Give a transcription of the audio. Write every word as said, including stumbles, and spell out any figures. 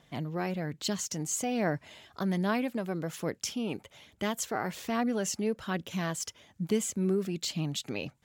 and writer Justin Sayre on the night of November fourteenth. That's for our fabulous new podcast, This Movie Changed Me.